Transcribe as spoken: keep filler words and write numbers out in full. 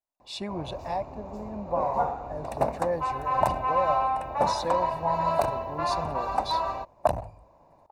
She was actively involved as the treasurer as well as saleswoman for Gleason Works.